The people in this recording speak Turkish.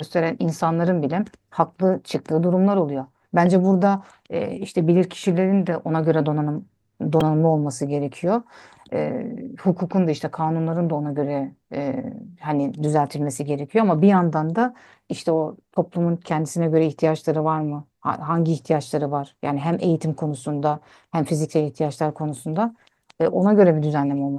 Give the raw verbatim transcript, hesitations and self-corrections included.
gösteren insanların bile haklı çıktığı durumlar oluyor. Bence burada e, işte bilirkişilerin de ona göre donanım donanımlı olması gerekiyor. E, hukukun da işte kanunların da ona göre e, hani düzeltilmesi gerekiyor ama bir yandan da işte o toplumun kendisine göre ihtiyaçları var mı? Ha- Hangi ihtiyaçları var? Yani hem eğitim konusunda hem fiziksel ihtiyaçlar konusunda e, ona göre bir düzenleme olması